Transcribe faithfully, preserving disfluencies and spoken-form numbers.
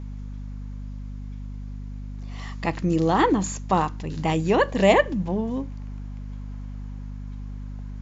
Как Милана с папой дает Red Bull.